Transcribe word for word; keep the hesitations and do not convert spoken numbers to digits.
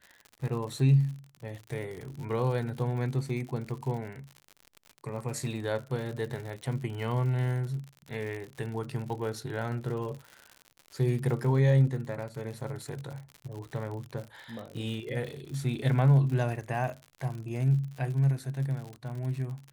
Pero sí, este, bro, en estos momentos sí cuento con, con la facilidad pues de tener champiñones, eh, tengo aquí un poco de cilantro. Sí, creo que voy a intentar hacer esa receta. Me gusta, me gusta. Vale. Y eh, sí, hermano, la verdad, también hay una receta que me gusta mucho.